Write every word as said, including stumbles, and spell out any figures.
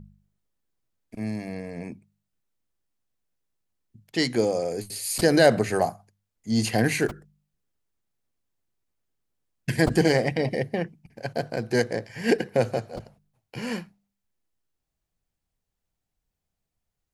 嗯，这个现在不是了，以前是。对对。